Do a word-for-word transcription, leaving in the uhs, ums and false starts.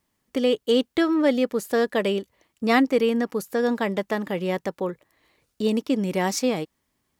ത്തിലെ ഏറ്റവും വലിയ പുസ്തകക്കടയിൽ ഞാൻ തിരയുന്ന പുസ്തകം കണ്ടെത്താൻ കഴിയാത്തപ്പോൾ എനിക്ക് നിരാശയായി.